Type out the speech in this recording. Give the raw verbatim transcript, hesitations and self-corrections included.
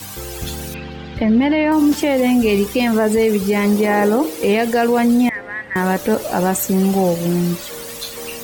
Emmere y'omuceere ng'eriko enva z'ebijanjaalo eyaggalwa nnyo abaana abato abasinga obungi.